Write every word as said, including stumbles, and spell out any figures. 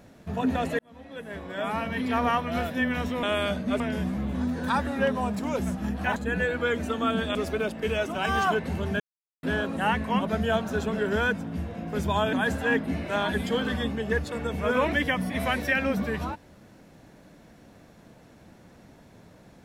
Podcast umbenennen, ja? Ja, ich glaube auch, wir müssen irgendwie noch so... Äh, also, Cabriolet on Tours. Ich stelle übrigens nochmal, das wird ja später erst reingeschnitten von Netz. Ja, komm. Aber wir haben es ja schon gehört. Das war ein Scheißdreck. Da entschuldige ich mich jetzt schon dafür. Warum? Ich, ich fand es sehr lustig.